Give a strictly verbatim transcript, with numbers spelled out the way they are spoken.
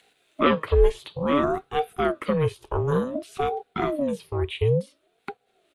Alchemist, well, if Alchemist alone set Avon's fortunes,